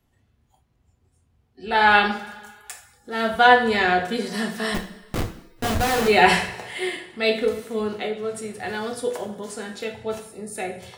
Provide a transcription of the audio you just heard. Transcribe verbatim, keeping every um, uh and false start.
La Lavanya, big Lavan, Lavalia microphone. I bought it and I want to unbox and check what's inside.